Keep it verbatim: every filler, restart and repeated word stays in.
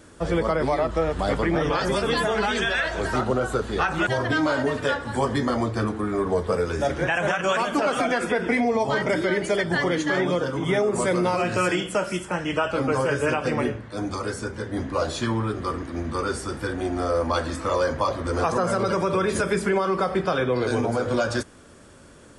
care vă arată mai vorbim, bună să fie. Vorbim mai multe, vorbim mai multe lucruri în următoarele zile. Dar faptul că sunteți pe primul loc în preferințele bucureștenilor e un semnal. Doriți să fiți candidat în P S D la primărie? Îmi doresc să termin planșeul, îmi doresc să termin magistrala M patru de metro. Asta înseamnă că vă doriți să fiți primarul capitalei, domnule. În momentul acesta